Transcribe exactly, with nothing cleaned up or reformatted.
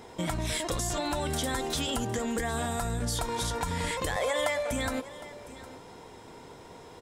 con su muchachita en brazos, nadie le tiene.